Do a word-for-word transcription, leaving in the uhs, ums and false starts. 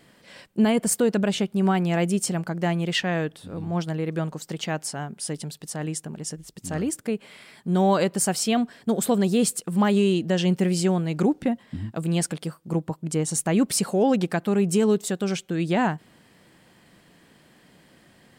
На это стоит обращать внимание родителям, когда они решают, mm-hmm. можно ли ребенку встречаться с этим специалистом или с этой специалисткой. Mm-hmm. Но это совсем... Ну, условно, есть в моей даже интервизионной группе, mm-hmm. в нескольких группах, где я состою, психологи, которые делают все то же, что и я.